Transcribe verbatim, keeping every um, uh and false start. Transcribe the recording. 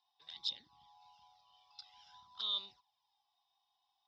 mention. Um,